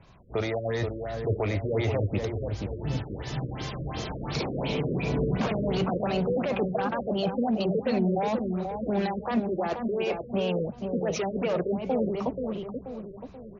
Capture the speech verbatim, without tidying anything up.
autoridades de policía y ejército. Bueno, el departamento de Caquetá en este momento tenemos una cantidad de situaciones de orden público